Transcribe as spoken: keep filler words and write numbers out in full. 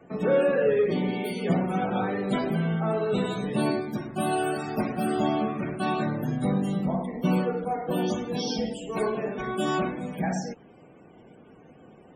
Hey, on my eyes, out of the sea. Walking through the park, watching the ships roll in. Cassie.